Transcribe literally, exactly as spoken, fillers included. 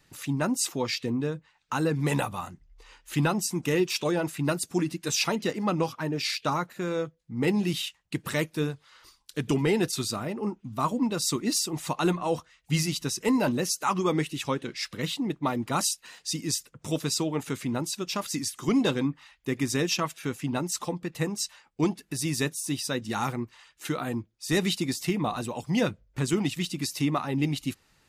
Finanzvorstände alle Männer waren. Finanzen, Geld, Steuern, Finanzpolitik, das scheint ja immer noch eine starke, männlich geprägte Domäne zu sein. Und warum das so ist und vor allem auch, wie sich das ändern lässt, darüber möchte ich heute sprechen mit meinem Gast. Sie ist Professorin für Finanzwirtschaft, sie ist Gründerin der Gesellschaft für Finanzkompetenz und sie setzt sich seit Jahren für ein sehr wichtiges Thema, also auch mir persönlich wichtiges Thema ein, nämlich die